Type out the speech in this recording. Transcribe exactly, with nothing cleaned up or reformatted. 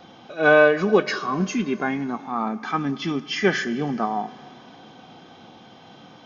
呃，如果长距离搬运的话，他们就确实用到